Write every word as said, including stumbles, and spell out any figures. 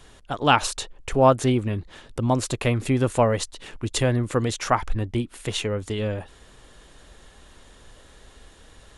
At last, towards evening, the monster came through the forest, returning from his trap in a deep fissure of the earth.